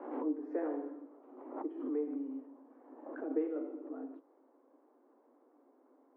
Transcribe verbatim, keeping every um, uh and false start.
on the sound, which may be available, but